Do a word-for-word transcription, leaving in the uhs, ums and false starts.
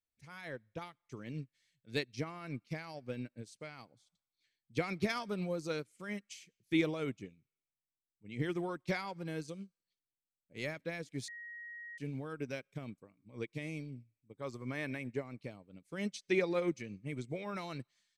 entire doctrine that John Calvin espoused. John Calvin was a French theologian. When you hear the word Calvinism, you have to ask yourself, where did that come from? Well, it came because of a man named John Calvin, a French theologian. He was born on